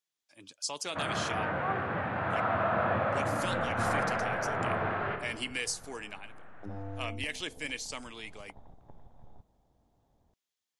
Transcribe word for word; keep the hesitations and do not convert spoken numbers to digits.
And Salt's gonna have a shot like what felt like fifty times that game, and he missed forty-nine of them. Um, he actually finished Summer League like